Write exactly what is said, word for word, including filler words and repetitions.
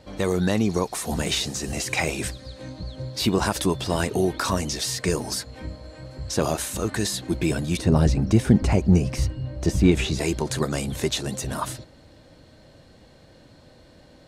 There are many rock formations in this cave. She will have to apply all kinds of skills. So her focus would be on utilizing different techniques to see if she's able to remain vigilant enough.